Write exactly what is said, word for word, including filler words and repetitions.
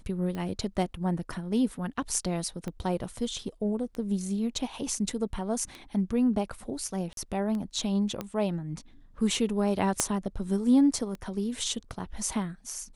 He related that when the Caliph went upstairs with a plate of fish, he ordered the vizier to hasten to the palace and bring back four slaves bearing a change of raiment, who should wait outside the pavilion till the Caliph should clap his hands.